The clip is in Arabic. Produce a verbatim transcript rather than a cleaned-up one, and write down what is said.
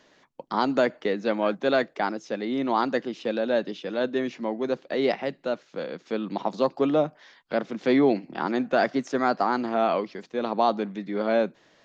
عندك زي ما قلت لك عن السلاقين، وعندك الشلالات. الشلالات دي مش موجودة في أي حتة في في المحافظات كلها غير في الفيوم. يعني أنت أكيد سمعت عنها أو شفت لها بعض الفيديوهات.